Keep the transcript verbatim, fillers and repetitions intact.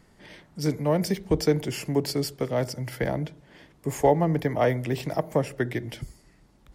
Sind neunzig Prozent des Schmutzes bereits entfernt, bevor man mit dem eigentlichen Abwasch beginnt?